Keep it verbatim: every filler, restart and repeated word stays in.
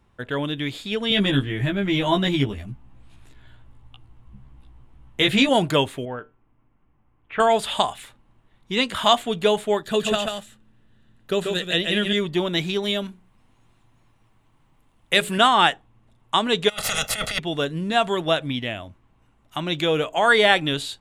I want to do a helium interview, him and me on the helium. If he won't go for it, Charles Huff. You think Huff would go for it, Coach, Coach Huff? Huff? Go, go for, the, for the, an interview inter- doing the helium? If not, I'm going to go to the two people that never let me down. I'm going to go to Ari Agnes